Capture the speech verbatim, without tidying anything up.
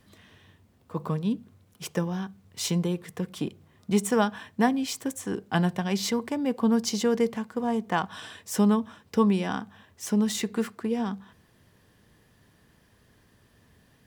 ここに人は死んでいくとき、実は何一つあなたが一生懸命この地上で蓄えたその富やその祝福や